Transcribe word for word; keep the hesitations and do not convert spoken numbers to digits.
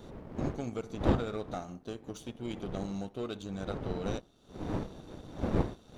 Un convertitore rotante costituito da un motore generatore